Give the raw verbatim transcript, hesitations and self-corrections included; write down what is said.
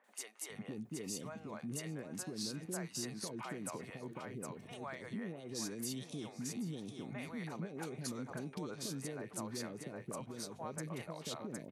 见界面解喜欢软件能真实在线所拍照片。另外一个原因是提议用心提议妹为他们腾出了更多的时间来照相，而不是花在电脑上。